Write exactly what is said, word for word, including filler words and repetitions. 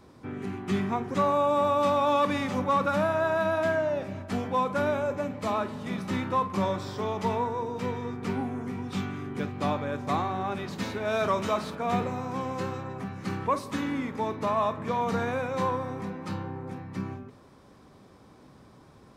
Είχαν τρόβι που ποτέ, που ποτέ δεν τα έχεις δει το πρόσωπο τους και τα πεθάνεις ξέροντας καλά πως τίποτα πιο ωραίο